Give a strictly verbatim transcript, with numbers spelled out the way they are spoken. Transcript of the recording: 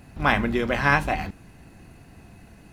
ใหม่มันยืมไปห้าแสน